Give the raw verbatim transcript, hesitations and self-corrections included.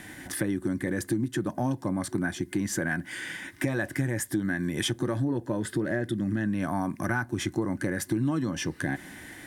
fejükön keresztül, micsoda alkalmazkodási kényszeren kellett keresztül menni, és akkor a holokausztól el tudunk menni a, a Rákosi koron keresztül nagyon sokáig.